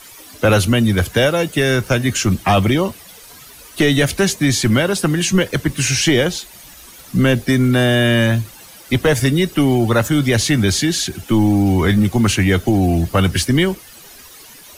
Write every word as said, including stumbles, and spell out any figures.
περασμένη Δευτέρα και θα λήξουν αύριο. Και για αυτές τις ημέρες θα μιλήσουμε επί της ουσίας με την ε, υπεύθυνη του Γραφείου Διασύνδεσης του Ελληνικού Μεσογειακού Πανεπιστημίου,